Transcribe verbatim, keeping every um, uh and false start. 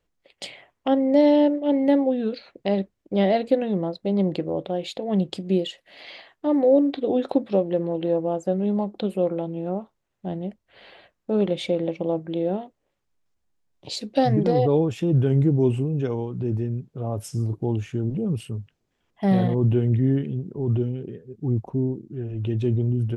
Annem, annem uyur. Er, yani erken uyumaz. Benim gibi o da işte on iki bir. Ama onda da uyku problemi oluyor bazen. Uyumakta zorlanıyor. Hani öyle şeyler olabiliyor. İşte ben Biraz de da o şey döngü bozulunca o dediğin rahatsızlık oluşuyor biliyor musun? Yani he, o döngüyü, o döngü, uyku, e, gece gündüz